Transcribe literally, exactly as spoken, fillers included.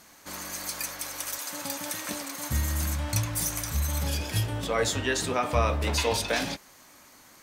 So I suggest to have a big saucepan.